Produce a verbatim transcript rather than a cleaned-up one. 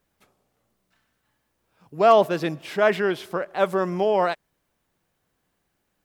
Wealth as in treasures forevermore.